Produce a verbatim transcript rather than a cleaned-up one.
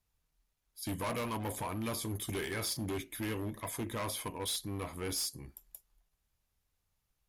Sie war dann aber Veranlassung zu der ersten Durchquerung Afrikas von Osten nach Westen.